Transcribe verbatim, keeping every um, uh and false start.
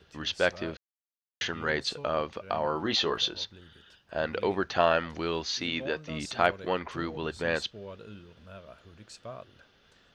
respective rates of our resources. And over time we'll see that the Type one crew will advance